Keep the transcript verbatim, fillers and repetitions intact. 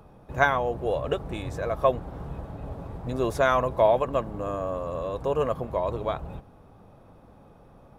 Thao của Đức thì sẽ là không. Nhưng dù sao nó có vẫn còn uh, tốt hơn là không có thôi các bạn.